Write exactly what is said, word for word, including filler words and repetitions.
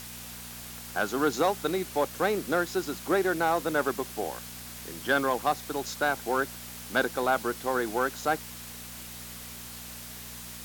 As a result, the need for trained nurses is greater now than ever before. In general hospital staff work, medical laboratory work, psych...